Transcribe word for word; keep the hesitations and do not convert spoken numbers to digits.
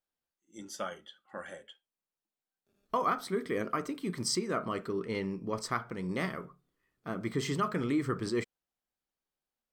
inside her head. Oh, absolutely. And I think you can see that, Michael, in what's happening now, uh, because she's not going to leave her position